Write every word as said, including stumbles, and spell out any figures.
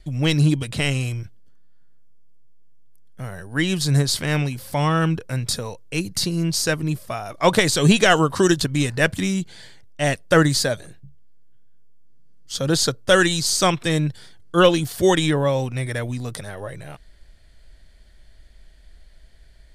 when he became... All right, Reeves and his family farmed until eighteen seventy-five. Okay, so he got recruited to be a deputy at thirty-seven. So this is a thirty-something, early forty-year-old nigga that we looking at right now.